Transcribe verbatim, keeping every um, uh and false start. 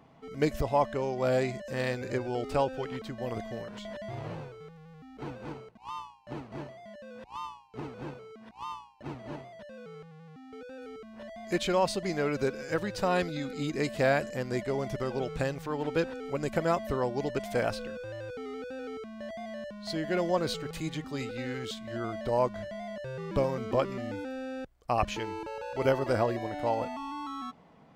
make the hawk go away, and it will teleport you to one of the corners. It should also be noted that every time you eat a cat and they go into their little pen for a little bit, when they come out, they're a little bit faster. So you're going to want to strategically use your dog bone button option, whatever the hell you want to call it.